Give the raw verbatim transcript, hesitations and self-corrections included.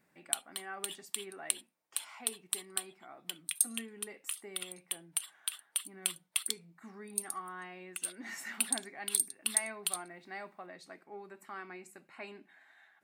makeup. I mean, I would just be like caked in makeup and blue lipstick and, you know, big green eyes and all kinds of, and nail varnish, nail polish, like all the time. I used to paint